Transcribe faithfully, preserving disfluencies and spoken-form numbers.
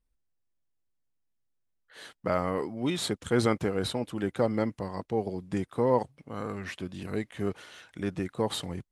Ben, oui, c'est très intéressant en tous les cas, même par rapport au décor. Euh, je te dirais que les décors sont